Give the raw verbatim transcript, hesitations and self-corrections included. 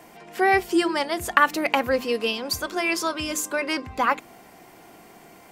For a few minutes after every few games, the players will be escorted back